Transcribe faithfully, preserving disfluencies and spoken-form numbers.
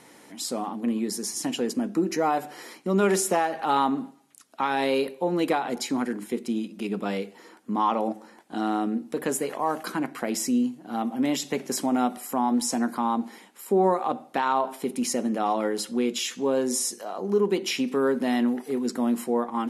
So I'm going to use this essentially as my boot drive. You'll notice that um, I only got a two hundred fifty gigabyte model um, because they are kind of pricey. Um, I managed to pick this one up from Centercom for about fifty-seven dollars, which was a little bit cheaper than it was going for on